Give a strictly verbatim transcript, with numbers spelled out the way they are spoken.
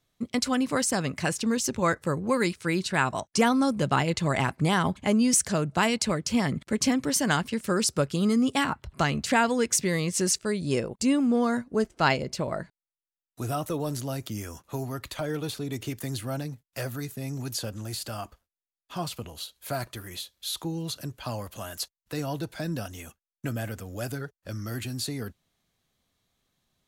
and twenty-four seven customer support for worry-free travel. Download the Viator app now and use code Viator ten for ten percent off your first booking in the app. Find travel experiences for you. Do more with Viator. Without the ones like you, who work tirelessly to keep things running, everything would suddenly stop. Hospitals, factories, schools, and power plants, they all depend on you. No matter the weather, emergency, or